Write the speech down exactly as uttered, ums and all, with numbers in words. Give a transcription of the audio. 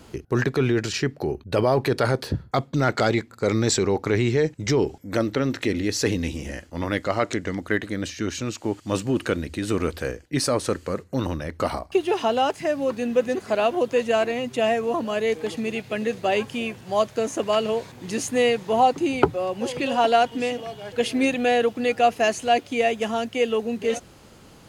Political leadership को दबाव के तहत अपना कार्य करने से रोक रही है, जो गणतंत्र के लिए सही नहीं है। उन्होंने कहा कि डेमोक्रेटिक इंस्टीट्यूशंस को मजबूत करने की जरूरत है। इस अवसर पर उन्होंने कहा कि जो हालात है वो दिन ब दिन खराब होते जा रहे हैं, चाहे वो हमारे कश्मीरी पंडित भाई की मौत का सवाल हो, जिसने बहुत ही मुश्किल हालात में कश्मीर में रुकने का फैसला किया। यहाँ के लोगों के